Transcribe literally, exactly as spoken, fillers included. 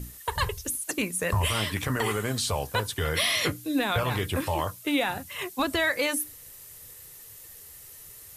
Just teasing. Oh, hi. You come in with an insult. That's good. No, That'll no. get you far. Yeah. But there is